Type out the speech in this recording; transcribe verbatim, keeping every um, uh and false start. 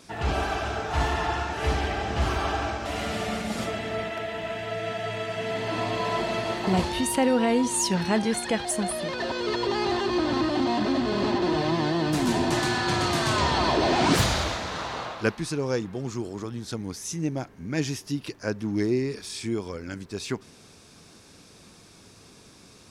La puce à l'oreille sur Radio Scarpe Sensée. La puce à l'oreille, bonjour. Aujourd'hui, nous sommes au Cinéma Majestic à Douai sur l'invitation